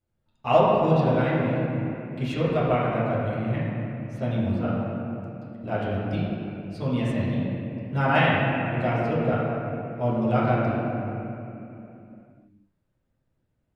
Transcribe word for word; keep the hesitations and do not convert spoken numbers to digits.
आओ खोज लगाए में किशोर का पाठ अदा कर रहे हैं सनी मूसा, लाजवंती, सोनिया सैनी, नारायण, विकास दुर्गा और मुलाकाती।